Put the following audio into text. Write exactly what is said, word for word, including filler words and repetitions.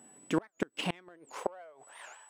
Director Cameron Crowe